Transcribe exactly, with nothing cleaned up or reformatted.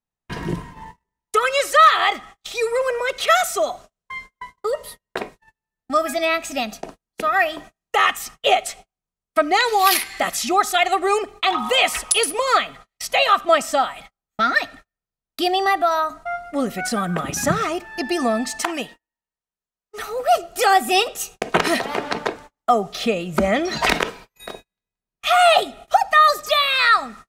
Donyazad! You ruined my castle! Oops. What was an accident? Sorry. That's it! From now on, that's your side of the room, and this is mine! Stay off my side! Fine. Give me my ball. Well, if it's on my side, it belongs to me. No, it doesn't! Okay, then. Hey! Put those down!